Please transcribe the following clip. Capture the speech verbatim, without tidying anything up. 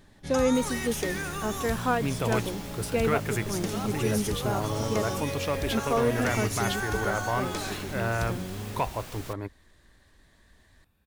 Sorry, Missus Lizard, after a hard struggle, gave up the point and dreamed of a legfontosabb, és hát arra, hogy az elmúlt másfél órában kaphattunk valami